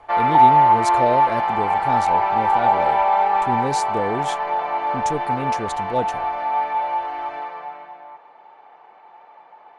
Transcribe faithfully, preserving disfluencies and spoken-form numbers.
A meeting was called at the Dover Castle, North Adelaide, to enlist those who took an interest in bloodshed.